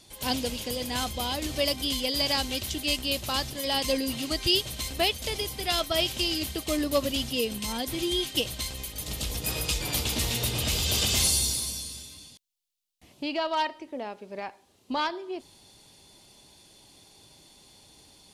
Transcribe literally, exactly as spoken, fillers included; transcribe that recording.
ಅಂಗವಿಕಲನ ಬಾಳು ಬೆಳಗಿ ಎಲ್ಲರ ಮೆಚ್ಚುಗೆಗೆ ಪಾತ್ರಳಾದಳು ಯುವತಿ. ಬೆಟ್ಟದೆತ್ತರ ಬೈಕೆ ಇಟ್ಟುಕೊಳ್ಳುವವರಿಗೆ ಮಾದರಿ ಈಕೆ. ಈಗ ವಾರ್ತೆಗಳ ವಿವರ. ಮಾನವೀಯ